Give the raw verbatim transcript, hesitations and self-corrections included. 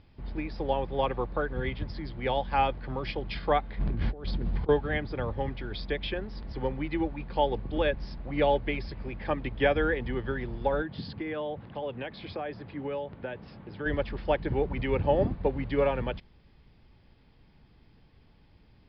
Police, along with a lot of our partner agencies, we all have commercial truck enforcement programs in our home jurisdictions. So when we do what we call a blitz, we all basically come together and do a very large scale, call it an exercise if you will, that is very much reflective of what we do at home, but we do it on a much